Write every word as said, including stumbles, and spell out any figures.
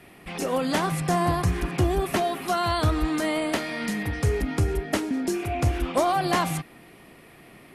Κι όλα αυτά που φοβάμαι, όλα αυτά